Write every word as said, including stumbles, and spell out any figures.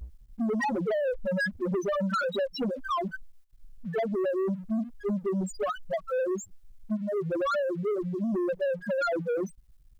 he had a way of connecting his own project to the house. Regulating deep breathing swashbucklers, he made the wild wood renew with their carousers,